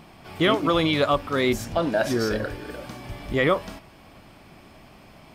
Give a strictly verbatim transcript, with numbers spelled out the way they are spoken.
You don't really need to upgrade. It's unnecessary. Your... Yeah, you don't.